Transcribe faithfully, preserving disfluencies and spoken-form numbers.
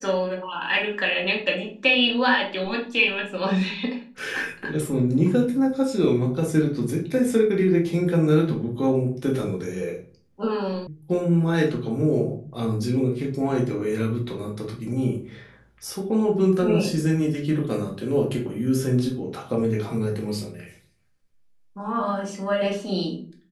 そうがあるから、なんか絶対、うわーって思っちゃいますもんね。いや、その苦手な家事を任せると絶対それが理由で喧嘩になると僕は思ってたので、うん。結婚前とかも、あの、自分が結婚相手を選ぶとなった時に、そこの分担が自ね。然にできるかなっていうのは結構優先事項を高めて考えてましたね。ああ、素晴らしい。